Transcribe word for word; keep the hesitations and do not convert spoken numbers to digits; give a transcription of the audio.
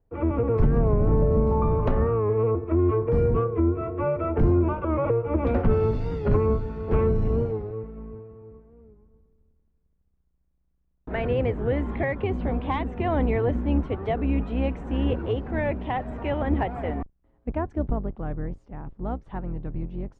My name is Liz Kirkus from Catskill, and you're listening to W G X C, Acra, Catskill, and Hudson. The Catskill Public Library staff loves having the W G X